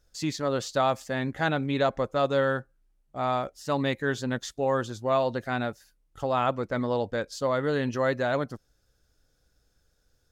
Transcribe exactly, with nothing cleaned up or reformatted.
see some other stuff and kind of meet up with other uh, filmmakers and explorers as well to kind of collab with them a little bit. So I really enjoyed that. I went to